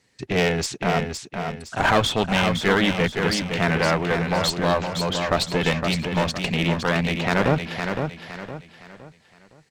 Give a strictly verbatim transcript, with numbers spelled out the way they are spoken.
is, um, is um, a household name, very ubiquitous in Canada. We are the most loved, most trusted, and deemed the most Canadian brand in Canada.